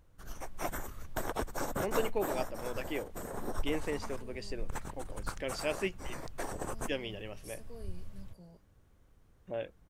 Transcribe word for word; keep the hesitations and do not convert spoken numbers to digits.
本当に効果があったものだけを厳選してお届けしているので、効果を実感しやすいっていう強みになりますね。すごいなんかはい。